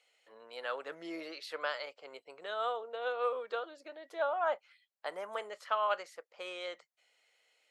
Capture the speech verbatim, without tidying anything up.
and, you know, the music's dramatic, and you think, no, no, Donna's going to die. And then when the TARDIS appeared,